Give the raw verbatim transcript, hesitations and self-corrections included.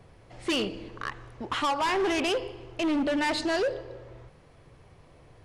See how I am reading in international